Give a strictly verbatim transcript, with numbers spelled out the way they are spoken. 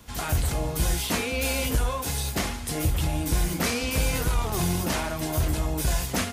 I told her she knows, taking me